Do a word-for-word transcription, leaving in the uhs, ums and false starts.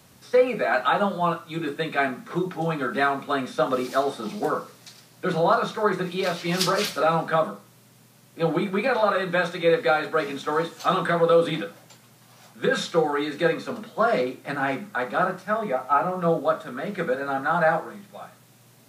say that, I don't want you to think I'm poo-pooing or downplaying somebody else's work. There's a lot of stories that E S P N breaks that I don't cover. You know, we, we got a lot of investigative guys breaking stories. I don't cover those either. This story is getting some play, and I, I got to tell you, I don't know what to make of it, and I'm not outraged by it.